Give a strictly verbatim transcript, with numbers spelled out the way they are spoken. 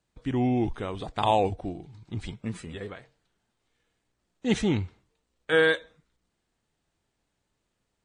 peruca, usar talco, enfim. Enfim. E aí vai. Enfim. É...